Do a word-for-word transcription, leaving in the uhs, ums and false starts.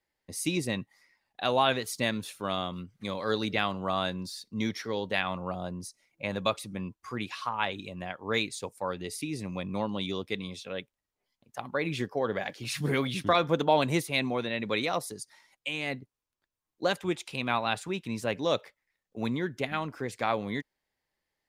a season. A lot of it stems from, you know, early down runs, neutral down runs, and the Bucs have been pretty high in that rate so far this season, when normally you look at it and you're just like, hey, Tom Brady's your quarterback. You should, you should probably put the ball in his hand more than anybody else's. And Leftwich came out last week and he's like, look, when you're down Chris Godwin, when you're